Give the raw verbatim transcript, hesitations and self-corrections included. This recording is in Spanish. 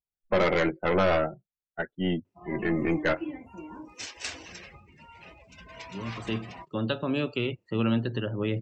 para realizarla aquí en, en, en casa. Bueno, pues sí, contá conmigo que seguramente te las voy a